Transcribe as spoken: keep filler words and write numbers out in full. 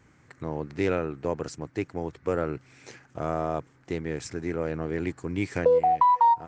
no, oddelali, dobro smo tekmo odprli, potem je sledilo eno veliko nihanje.